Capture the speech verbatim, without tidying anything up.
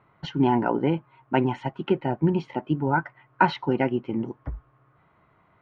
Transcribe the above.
Askatasunean gaude, baina zatiketa administratiboak asko eragiten du.